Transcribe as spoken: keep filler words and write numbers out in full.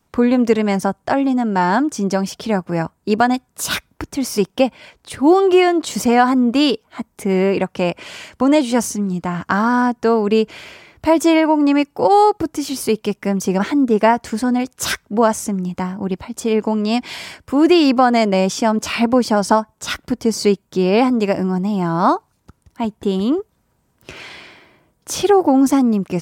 볼륨 들으면서 떨리는 마음 진정시키려고요. 이번에 착 붙을 수 있게 좋은 기운 주세요 한디 하트 이렇게 보내주셨습니다. 아, 또 우리 팔칠일공님이 꼭 붙으실 수 있게끔 지금 한디가 두 손을 착 모았습니다. 우리 팔칠일공님 부디 이번에 내 시험 잘 보셔서 착 붙을 수 있길 한디가 응원해요. 화이팅! 칠오공사님께서